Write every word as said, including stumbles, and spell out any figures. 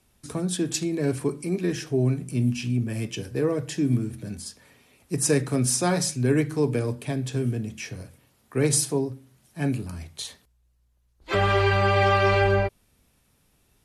Concertino for English horn in G major. There are two movements. It's a concise lyrical bel canto miniature, graceful and light.